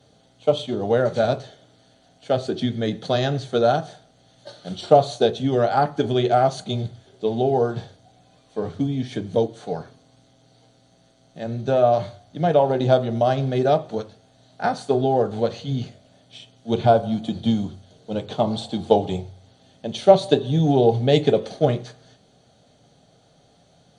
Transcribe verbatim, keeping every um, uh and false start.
Trust you're aware of that. Trust that you've made plans for that. And trust that you are actively asking the Lord for who you should vote for. And uh, you might already have your mind made up, but ask the Lord what he would have you to do when it comes to voting. And trust that you will make it a point